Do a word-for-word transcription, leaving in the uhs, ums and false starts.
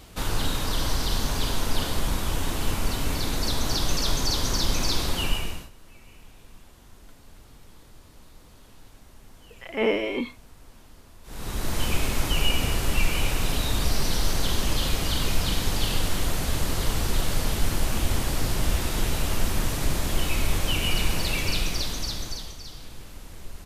诶，